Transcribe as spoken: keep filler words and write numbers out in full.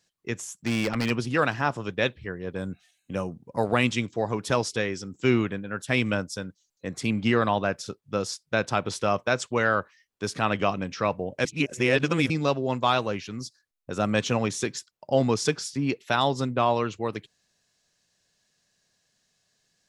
it's the, I mean, it was a year and a half of a dead period, and, you know, arranging for hotel stays and food and entertainments and, and team gear and all that, the, that type of stuff. That's where this kind of gotten in trouble. At the end of the meeting, level one violations, as I mentioned, only six, almost sixty thousand dollars worth of